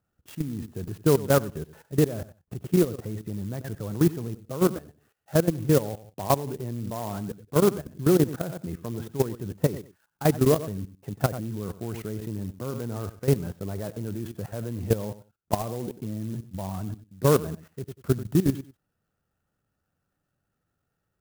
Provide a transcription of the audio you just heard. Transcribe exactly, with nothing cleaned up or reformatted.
cheese to distilled beverages. I did a tequila tasting in Mexico, and recently bourbon. Heaven Hill bottled in bond bourbon really impressed me from the story to the taste. I grew up in Kentucky where horse racing and bourbon are famous, and I got introduced to Heaven Hill bottled in bond bourbon. It's produced